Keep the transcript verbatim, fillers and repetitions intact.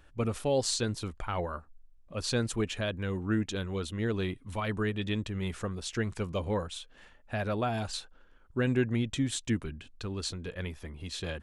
but a false sense of power, a sense which had no root and was merely vibrated into me from the strength of the horse, had, alas, rendered me too stupid to listen to anything he said.